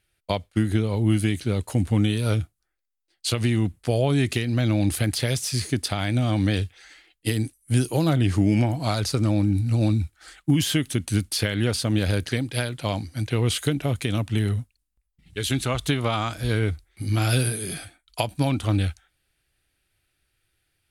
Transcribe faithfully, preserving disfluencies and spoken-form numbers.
opbygget og udviklet og komponeret. Så vi er jo båret igen med nogle fantastiske tegnere med en vidunderlig humor, og altså nogle, nogle udsøgte detaljer, som jeg havde glemt alt om, men det var skønt at genopleve. Jeg synes også, det var øh, meget øh, opmuntrende